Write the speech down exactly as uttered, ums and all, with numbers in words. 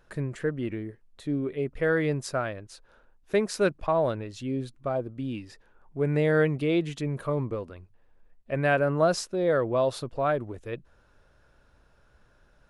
contributor to apiarian science, thinks that pollen is used by the bees when they are engaged in comb building, and that unless they are well supplied with it,